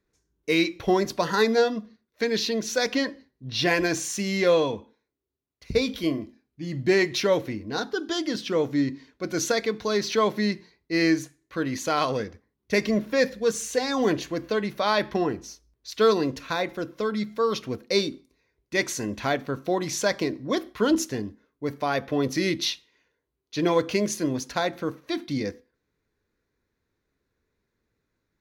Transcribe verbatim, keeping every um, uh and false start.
Eight points behind them, finishing second, Geneseo, taking the big trophy. Not the biggest trophy, but the second place trophy is pretty solid. Taking fifth was Sandwich with thirty-five points. Sterling tied for thirty-first with eight. Dixon tied for forty-second with Princeton with five points each. Genoa Kingston was tied for fiftieth